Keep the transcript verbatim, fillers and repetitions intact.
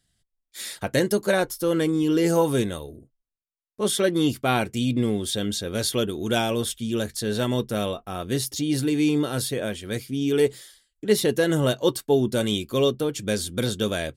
A tentokrát to není lihovinou. Posledních pár týdnů jsem se ve sledu událostí lehce zamotal a vystřízlivým asi až ve chvíli, kdy se tenhle odpoutaný kolotoč bez brzdové